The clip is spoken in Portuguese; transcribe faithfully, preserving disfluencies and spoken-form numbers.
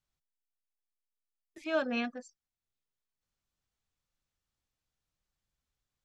violentas